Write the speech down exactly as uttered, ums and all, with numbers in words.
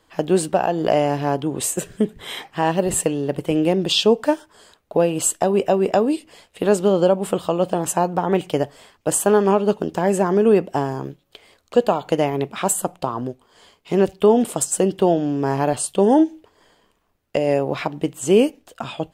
هدوس بقى هدوس ههرس البتنجان بالشوكه كويس قوي قوي قوي. في ناس بتضربه في الخلاط، انا ساعات بعمل كده، بس انا النهارده كنت عايزه اعمله يبقى قطع كده يعني ابقى حاسه بطعمه. هنا التوم، فصين توم هرستهم، أه وحبه زيت احط